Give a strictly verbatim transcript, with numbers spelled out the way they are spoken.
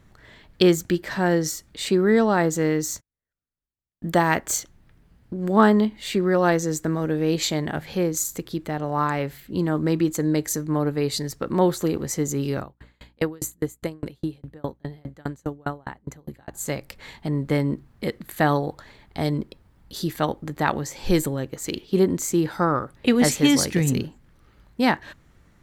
is because she realizes that, one, she realizes the motivation of his to keep that alive. You know, maybe it's a mix of motivations, but mostly it was his ego. It was this thing that he had built and had done so well at until he got sick. And then it fell, and he felt that that was his legacy. He didn't see her it was as his, his legacy. Dream. Yeah.